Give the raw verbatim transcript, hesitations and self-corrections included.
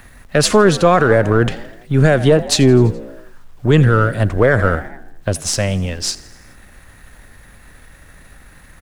As for his daughter, Edward, you have yet to win her and wear her, as the saying is.